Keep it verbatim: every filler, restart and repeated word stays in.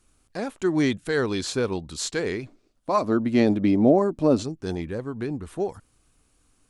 After we'd fairly settled to stay, Father began to be more pleasant than he'd ever been before.